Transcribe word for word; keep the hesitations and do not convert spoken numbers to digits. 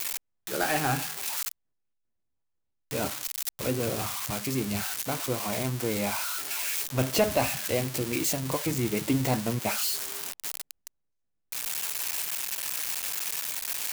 Trở lại hả? Được. Bây giờ hỏi cái gì nhỉ? Bác vừa hỏi em về vật chất à? Để em thử nghĩ xem có cái gì về tinh thần không nhỉ?